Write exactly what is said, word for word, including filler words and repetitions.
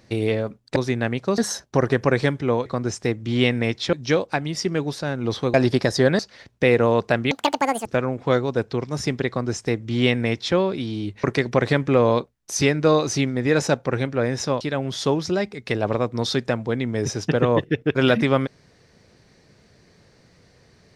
eh, campos dinámicos, porque por ejemplo, cuando esté bien hecho, yo a mí sí me gustan los juegos de calificaciones, pero también creo que puedo disfrutar un juego de turnos siempre y cuando esté bien hecho y porque por ejemplo, siendo, si me dieras a, por ejemplo, a eso, quiera un Souls-like, que la verdad no soy tan bueno y me desespero relativamente